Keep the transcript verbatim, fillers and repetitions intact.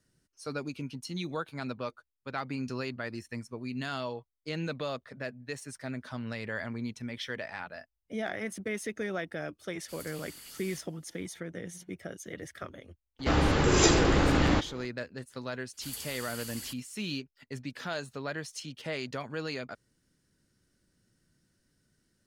so that we can continue working on the book without being delayed by these things. But we know in the book that this is going to come later and we need to make sure to add it. Yeah, it's basically like a placeholder, like please hold space for this because it is coming. Yes, actually that it's the letters T K rather than T C is because the letters T K don't really